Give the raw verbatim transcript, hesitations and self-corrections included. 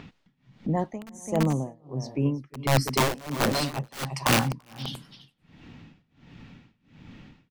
Nothing similar was being produced in English at that time.